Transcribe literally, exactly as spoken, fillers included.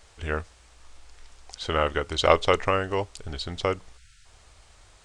here. So now I've got this outside triangle and this inside.